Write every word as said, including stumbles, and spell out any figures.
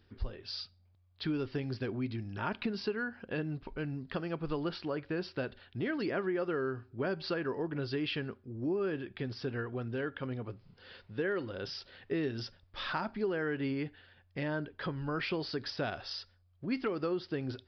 place. Two of the things that we do not consider in, in coming up with a list like this that nearly every other website or organization would consider when they're coming up with their lists is popularity and commercial success. We throw those things